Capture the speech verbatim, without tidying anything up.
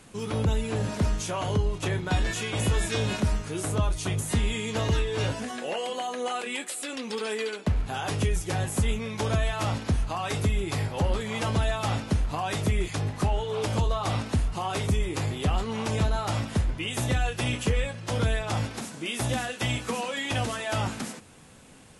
Turnayı çal, kemençeyi, sazı, kızlar çeksin alayı, oğlanlar yıksın burayı, herkes gelsin buraya. Haydi oynamaya, haydi kol kola, haydi yan yana. Biz geldik hep buraya, biz geldik oynamaya.